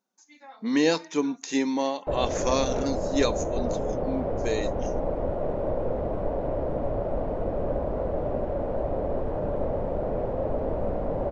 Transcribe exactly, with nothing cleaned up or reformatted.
Mehr zum Thema erfahren Sie auf unserer Homepage.